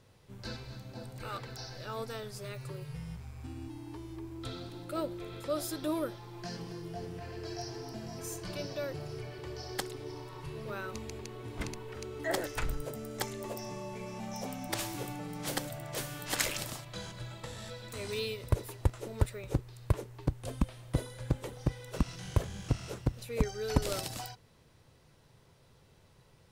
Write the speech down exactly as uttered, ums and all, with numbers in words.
Oh, all that exactly. Go! Close the door! It's getting dark. Wow. Okay, we need one more tree. This tree is really low.